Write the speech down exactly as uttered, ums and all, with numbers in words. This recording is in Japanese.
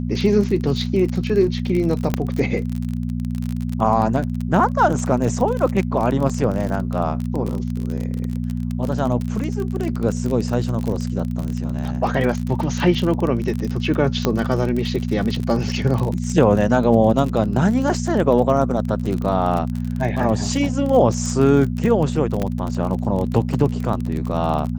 で、シーズンスリー途中切り、途中で打ち切りになったっぽくて。ああ、な、なんなんですかね。そういうの結構ありますよね、なんか。そうなんですよね。私、あの、プリズンブレイクがすごい最初の頃好きだったんですよね。わかります。僕も最初の頃見てて、途中からちょっと中だるみしてきてやめちゃったんですけど。ですよね。なんかもう、なんか何がしたいのかわからなくなったっていうか、はいはいはいはい、あの、シーズンワンはすっげえ面白いと思ったんですよ。あの、このドキドキ感というか。